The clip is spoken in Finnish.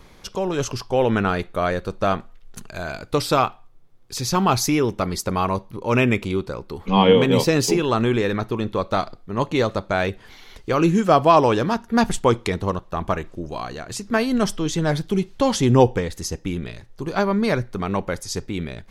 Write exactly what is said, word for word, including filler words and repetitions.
Ollut joskus kolmen aikaa, ja tota, tuossa se sama silta, mistä mä oon, on ennenkin juteltu, no, joo, menin joo, sen joo. sillan yli, eli mä tulin tuolta Nokialta päin, ja oli hyvä valo, ja mä, mäpäs poikkeen tuohon ottaan pari kuvaa, ja sitten mä innostuin siinä, ja se tuli tosi nopeasti se pimeä, tuli aivan mielettömän nopeasti se pimeä.